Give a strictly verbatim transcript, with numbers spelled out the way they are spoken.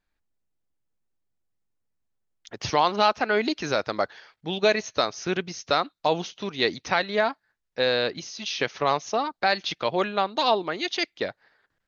Evet, şu an zaten öyle ki zaten bak. Bulgaristan, Sırbistan, Avusturya, İtalya, e, İsviçre, Fransa, Belçika, Hollanda, Almanya, Çekya.